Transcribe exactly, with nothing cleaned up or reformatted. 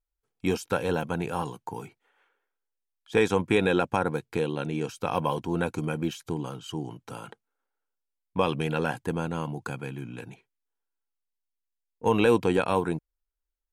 josta elämäni alkoi. Seison pienellä parvekkeellani, josta avautuu näkymä Vistulan suuntaan, valmiina lähtemään aamukävelylleni. On leutoja aurinko.